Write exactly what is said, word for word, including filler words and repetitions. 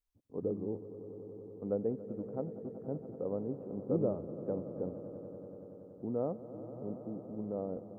oder so. Und dann denkst du, du kannst es, kannst es aber nicht. Und dann Una. ganz, ganz... Una? Und U, Una...